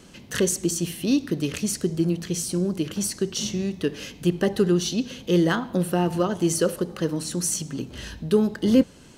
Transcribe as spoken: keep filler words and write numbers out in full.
très spécifiques, des risques de dénutrition, des risques de chute, des pathologies. Et là, on va avoir des offres de prévention ciblées. Donc, les